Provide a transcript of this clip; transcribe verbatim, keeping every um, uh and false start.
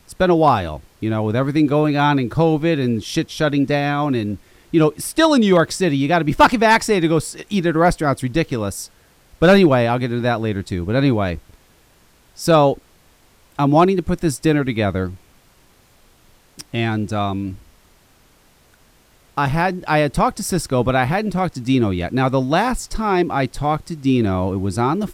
It's been a while, you know, with everything going on in COVID and shit shutting down and, you know, still in New York City, you got to be fucking vaccinated to go eat at a restaurant. It's ridiculous. But anyway, I'll get into that later too. But anyway, so I'm wanting to put this dinner together. And um, I had I had talked to Cisco, but I hadn't talked to Dino yet. Now, the last time I talked to Dino, it was on the